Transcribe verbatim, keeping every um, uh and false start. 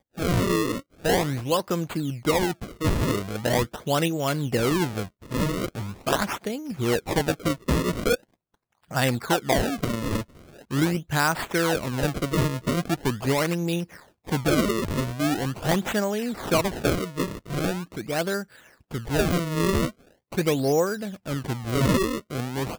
And welcome to day two of our twenty-one days of prayer and fasting here at Civicus Leadership. I am Kurt Ball, lead pastor, and then thank you for joining me today as we intentionally celebrate this time together to bring you to the Lord and to bring in this